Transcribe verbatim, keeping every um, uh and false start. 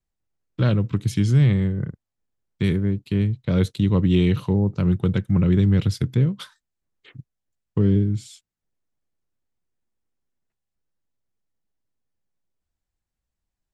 Claro, porque si es de, de, de que cada vez que llego a viejo también cuenta como Navidad y me reseteo, pues